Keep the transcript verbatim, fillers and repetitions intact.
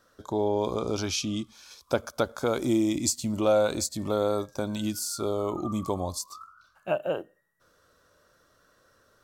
jako řeší, tak, tak i, i, s tímhle, i s tímhle ten Yeats umí pomoct.